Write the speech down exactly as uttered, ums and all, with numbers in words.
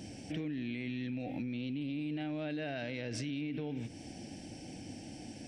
للمؤمنين ولا يزيد